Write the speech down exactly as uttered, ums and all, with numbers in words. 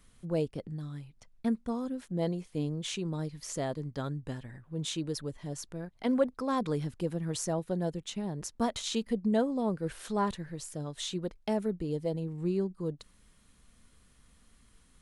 wake at night and thought of many things she might have said and done better when she was with Hesper, and would gladly have given herself another chance, but she could no longer flatter herself she would ever be of any real good